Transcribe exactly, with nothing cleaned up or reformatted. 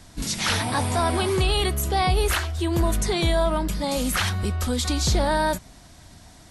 I thought we needed space. You moved to your own place. We pushed each other.